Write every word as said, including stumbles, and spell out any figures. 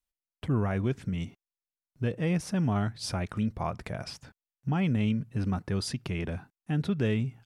to Ride With Me, the A S M R Cycling Podcast. My name is Matheus Siqueira, and today